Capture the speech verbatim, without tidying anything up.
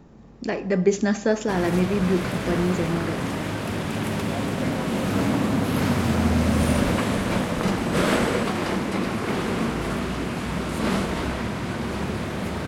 Like the businesses lah, like maybe build companies and all that.